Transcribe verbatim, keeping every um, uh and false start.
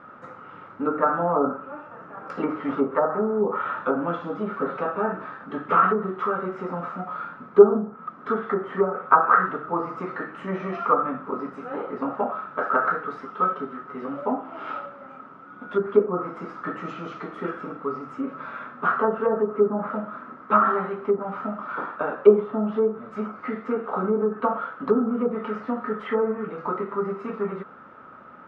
notamment euh, les sujets tabous. Euh, moi je me dis, il faut être capable de parler de tout avec ses enfants. Donne tout ce que tu as appris de positif, que tu juges toi-même positif pour tes enfants, parce qu'après tout c'est toi qui éduques tes enfants. Tout ce qui est positif, ce que tu juges, que tu estimes positif, partage-le avec tes enfants, parle avec tes enfants, euh, échangez, discutez, prenez le temps, donne-lui l'éducation que tu as eue, les côtés positifs de l'éducation.